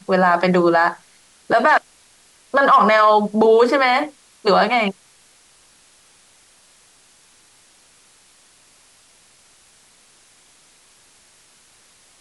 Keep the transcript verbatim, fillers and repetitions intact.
เวลาไปดูละแล้วแบบมันออกแนวบู๊ใช่ไหมหรือว่าไง